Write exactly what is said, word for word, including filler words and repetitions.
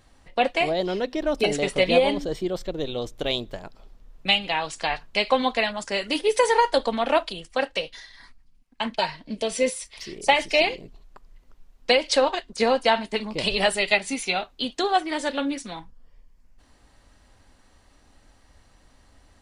Fuerte, Bueno, no quiero tan quieres que esté lejos, ya vamos a bien. decir Oscar de los treinta. Venga, Oscar, ¿qué cómo queremos que? Dijiste hace rato, como Rocky, fuerte. Anta. Entonces, Sí, ¿sabes sí, qué? sí. De hecho, yo ya me tengo que ¿Qué? ir a hacer ejercicio y tú vas a ir a hacer lo mismo.